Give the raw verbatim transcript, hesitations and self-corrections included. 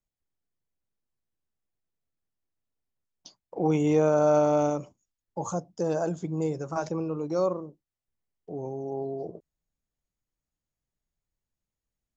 و آه، وخدت ألف جنيه دفعت منه الإيجار و...